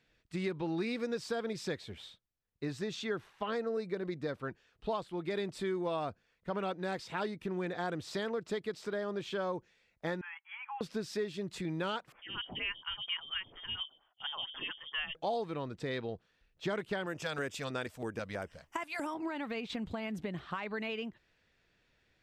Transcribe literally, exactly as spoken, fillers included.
Do you believe in the seventy-sixers? Is this year finally going to be different? Plus, we'll get into, uh, coming up next, how you can win Adam Sandler tickets today on the show, and the Eagles' decision to not... All of it on the table. Joe DeCamera and John Ritchie on ninety-four W I P. Have your home renovation plans been hibernating?